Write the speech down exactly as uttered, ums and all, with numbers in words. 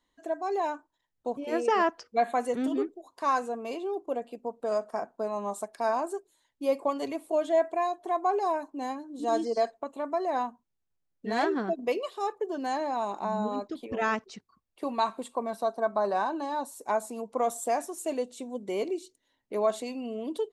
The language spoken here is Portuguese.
trabalhar, porque Exato. vai fazer tudo Uhum. por casa mesmo, por aqui por, pela, ca- pela nossa casa, e aí quando ele for já é para trabalhar, né? Já Isso. direto para trabalhar, né? E Aham. foi bem rápido, né? A, a- Muito que o, prático. que o Marcos começou a trabalhar, né? Ass- Assim, o processo seletivo deles, eu achei muito